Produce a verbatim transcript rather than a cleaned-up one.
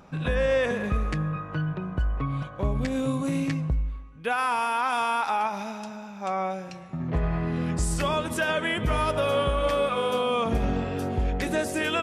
live, or will we die? Solitary brother, is there still a